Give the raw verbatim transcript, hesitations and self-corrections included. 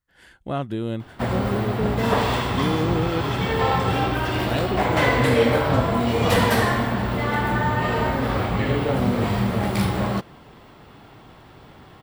while doing good.